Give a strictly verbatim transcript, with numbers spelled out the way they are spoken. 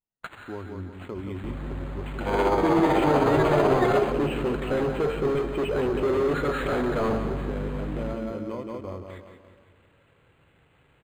Wasn't so easy. This Verklemmte für mich ein geologischer Steingarten.